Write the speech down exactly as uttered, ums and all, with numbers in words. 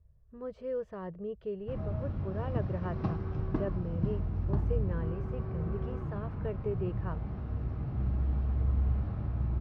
मुझे उस आदमी के लिए बहुत बुरा लग रहा था जब मैंने उसे नाले से गंदगी साफ करते देखा।